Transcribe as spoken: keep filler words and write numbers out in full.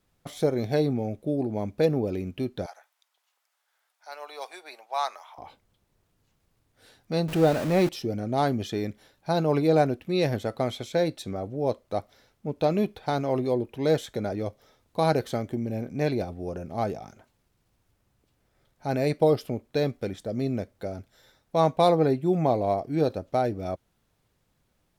Asserin heimoon kuuluvan Penuelin tytär. Hän oli jo hyvin vanha. Mentyään neitsyönä naimisiin, hän oli elänyt miehensä kanssa seitsemän vuotta, mutta nyt hän oli ollut leskenä jo kahdeksankymmentäneljä vuoden ajan. Hän ei poistunut temppelistä minnekään, vaan palveli Jumalaa yötä päivää.